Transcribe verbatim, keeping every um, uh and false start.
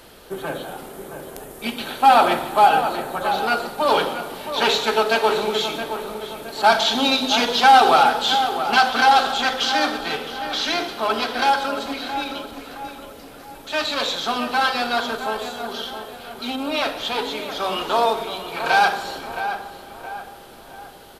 I trwałe walce, chociaż nas były, żeście do tego zmusili. Zacznijcie działać, naprawcie krzywdy, szybko, nie tracąc mi chwili. Przecież żądania nasze są słuszne i nie przeciw rządowi i racji.